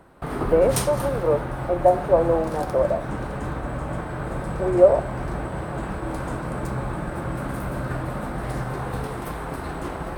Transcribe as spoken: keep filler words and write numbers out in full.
de estos libros en tan solo unas horas. ¿Huyó?